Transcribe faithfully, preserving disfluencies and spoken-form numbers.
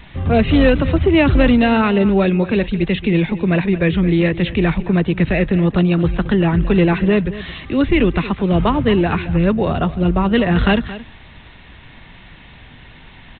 في تفاصيل أخبارنا، أعلن المكلف بتشكيل الحكومة الحبيبة الجملية تشكيل حكومة كفاءة وطنية مستقلة عن كل الأحزاب، يثير تحفظ بعض الأحزاب ورفض البعض الآخر